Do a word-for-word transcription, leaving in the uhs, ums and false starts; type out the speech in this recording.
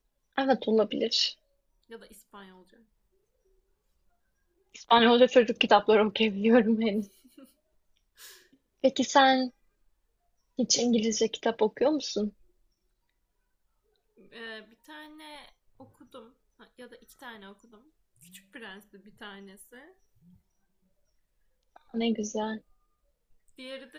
Evet, olabilir. Ya da İspanyolca. İspanyolca çocuk kitapları okuyabiliyorum henüz. Peki sen hiç İngilizce kitap okuyor musun? Ee, bir tane okudum. Ha, ya da iki tane okudum. Küçük Prens'ti bir tanesi. Ne güzel. Diğeri de